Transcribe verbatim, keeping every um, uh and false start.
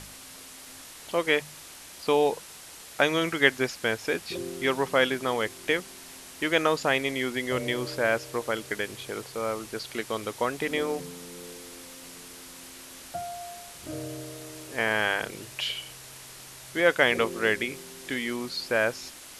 Okay, so I'm going to get this message. Your profile is now active. You can now sign in using your new S A S profile credentials. So I will just click on the continue. And we are kind of ready to use S A S